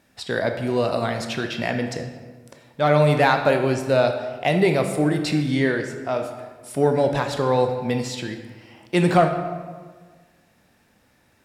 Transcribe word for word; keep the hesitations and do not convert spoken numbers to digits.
at Beulah Alliance Church in Edmonton. Not only that, but it was the ending of forty-two years of formal pastoral ministry. In the car.